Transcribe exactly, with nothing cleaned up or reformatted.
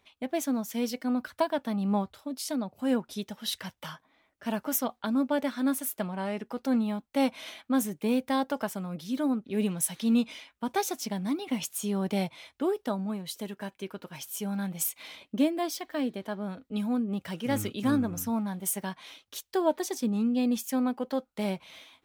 やっぱりその政治家の方々にも当事者の声を聞いてほしかったからこそ、あの場で話させてもらえることによって、まずデータとかその議論よりも先に私たちが何が必要でどういった思いをしてるかっていうことが必要なんです。現代社会で多分日本に限らずイガンダもそうなんですが、きっと私たち人間に必要なことって